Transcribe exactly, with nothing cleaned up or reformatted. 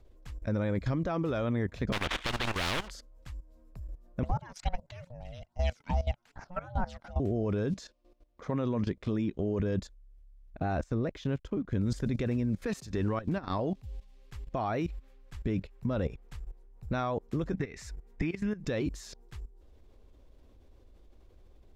And then I'm going to come down below and I'm going to click on the funding rounds. And what it's going to give me is a chronological ordered, chronologically ordered uh, selection of tokens that are getting invested in right now by Big Money. Now, look at this. These are the dates